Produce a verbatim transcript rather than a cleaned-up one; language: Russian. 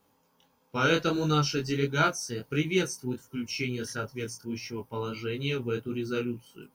Поэтому наша делегация приветствует включение соответствующего положения в эту резолюцию.